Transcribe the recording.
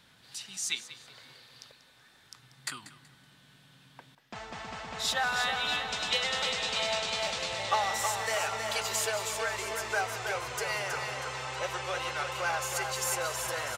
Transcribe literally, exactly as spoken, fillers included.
ที่สิบกูใช่ Oh snap, get yourselves ready, it's about to go down. Everybody in our class, sit yourselves down.